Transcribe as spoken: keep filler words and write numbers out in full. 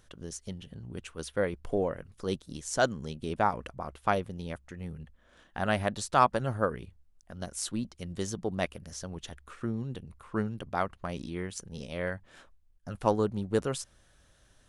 of this engine, which was very poor and flaky, suddenly gave out about five in the afternoon, and I had to stop in a hurry, and that sweet invisible mechanism which had crooned and crooned about my ears in the air and followed me whither